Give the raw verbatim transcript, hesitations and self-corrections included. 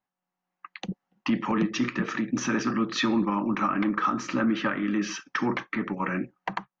Die Politik der Friedensresolution war unter einem Kanzler Michaelis totgeboren.